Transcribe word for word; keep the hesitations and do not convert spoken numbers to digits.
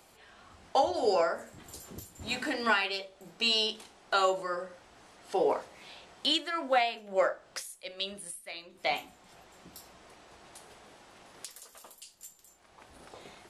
Or you can write it b over four. Either way works. It means the same thing.